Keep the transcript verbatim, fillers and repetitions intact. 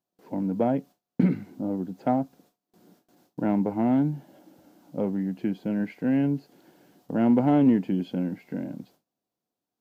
form the bite, over the top, around behind, over your two center strands, around behind your two center strands.